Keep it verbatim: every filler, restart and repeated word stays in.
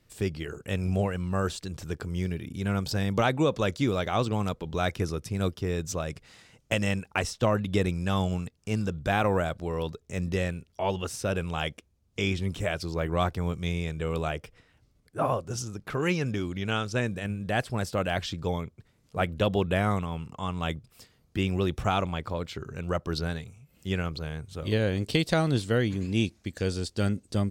figure and more immersed into the community. You know what I'm saying? But I grew up like you. Like I was growing up with black kids, Latino kids, like, and then I started getting known in the battle rap world, and then all of a sudden, like, Asian cats was like rocking with me, and they were like, oh, this is the Korean dude, you know what I'm saying? And that's when I started actually going, like, double down on, on like, being really proud of my culture and representing, you know what I'm saying? So yeah, and K-Town is very unique because it's done, done